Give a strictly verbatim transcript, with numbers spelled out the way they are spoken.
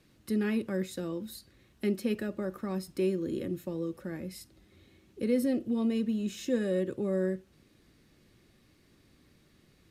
deny ourselves, and take up our cross daily and follow Christ. It isn't, well, maybe you should, or